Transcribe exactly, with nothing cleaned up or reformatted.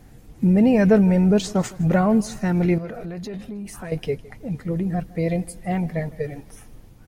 Many other members of Brown's family were allegedly psychic, including her parents and grandparents.